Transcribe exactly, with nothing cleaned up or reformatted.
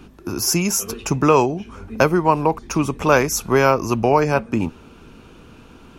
ceased to blow, everyone looked to the place where the boy had been.